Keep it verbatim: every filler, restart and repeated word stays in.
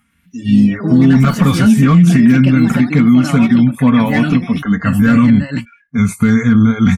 Y hubo una, una procesión siguiendo a Enrique Dulce de un foro a otro porque le cambiaron este el, el